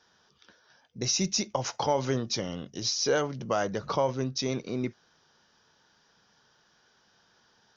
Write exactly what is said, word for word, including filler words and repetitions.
The City of Covington is served by the Covington Independent School District.